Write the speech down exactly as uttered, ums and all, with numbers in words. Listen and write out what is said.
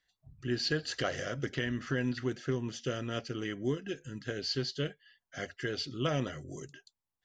Plisetskaya became friends with film star Natalie Wood and her sister, actress Lana Wood.